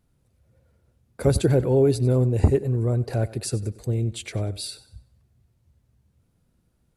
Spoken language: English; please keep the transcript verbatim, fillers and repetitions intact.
Custer had always known the hit-and-run tactics of the Plains tribes.